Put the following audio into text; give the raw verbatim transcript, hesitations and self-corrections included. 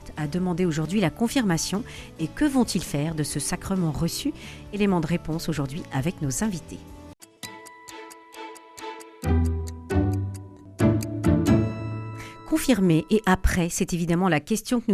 a demandé aujourd'hui la confirmation et que vont-ils faire de ce sacrement reçu? Élément de réponse aujourd'hui avec nos invités. Confirmer et après, c'est évidemment la question que nous